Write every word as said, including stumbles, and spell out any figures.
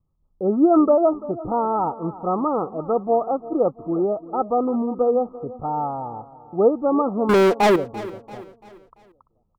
Ewiem bɛyɛ sepaa mframa a ɛbɛbɔ afiri apueɛ aba no mu bɛyɛ sepaa. Wei bɛma home ayɛ